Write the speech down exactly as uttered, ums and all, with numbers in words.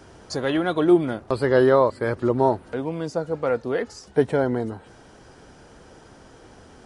Se cayó una columna. No se cayó, se desplomó. ¿Algún mensaje para tu ex? Te echo de menos.